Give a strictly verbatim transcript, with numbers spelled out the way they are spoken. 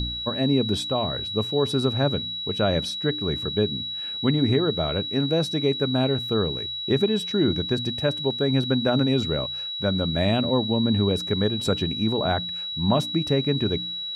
or any of the stars, the forces of heaven, which I have strictly forbidden. When you hear about it, investigate the matter thoroughly. If it is true that this detestable thing has been done in Israel, then the man or woman who has committed such an evil act must be taken to the